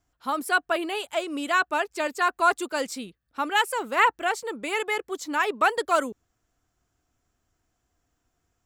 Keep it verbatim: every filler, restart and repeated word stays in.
हमसभ पहिनहि एहि मीरा पर चर्चा कऽ चुकल छी! हमरासँ वैह प्रश्न बेर बेर पूछनाइ बन्द करू।